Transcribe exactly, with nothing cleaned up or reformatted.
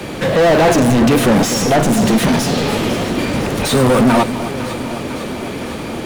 Yeah, that is the difference. That is the difference. So now.